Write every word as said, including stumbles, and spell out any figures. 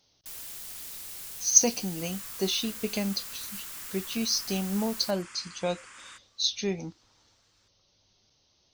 Secondly, the sheep began to produce the immortality drug Stroon.